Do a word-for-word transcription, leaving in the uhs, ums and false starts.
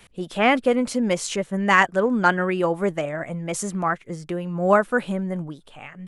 He can't get into mischief in that little nunnery over there, and Missus March is doing more for him than we can.